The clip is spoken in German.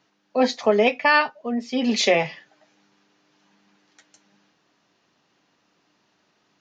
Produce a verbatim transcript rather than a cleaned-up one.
Ostroleka und Siedlce.